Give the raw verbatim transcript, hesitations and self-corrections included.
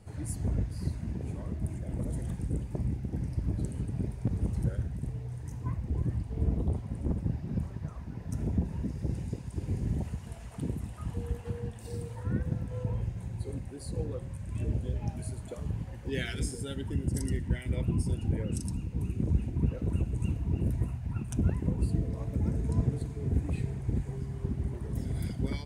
This one's sharp. Okay. So this all like, this is junk? Yeah, this is everything that's going to get ground up and sent to the oven. Yep. Well,